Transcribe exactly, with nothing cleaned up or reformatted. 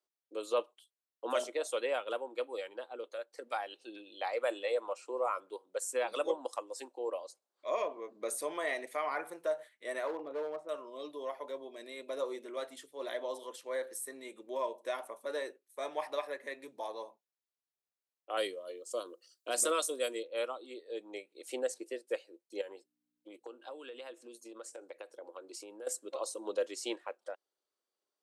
بالظبط. هم عشان كده السعوديه اغلبهم جابوا يعني نقلوا ثلاث ارباع اللعيبه اللي هي مشهوره عندهم، بس اغلبهم مخلصين كوره اصلا. اه بس هم يعني فاهم، عارف انت يعني اول ما جابوا مثلا رونالدو وراحوا جابوا ماني، بداوا دلوقتي يشوفوا لعيبه اصغر شويه في السن يجيبوها وبتاع، فبدات فاهم واحده واحده كده تجيب بعضها. ايوه ايوه فاهمه. بس انا اقصد يعني رايي ان في ناس كتير تحت يعني يكون اولى ليها الفلوس دي، مثلا دكاتره، مهندسين، ناس بتقسم، مدرسين حتى.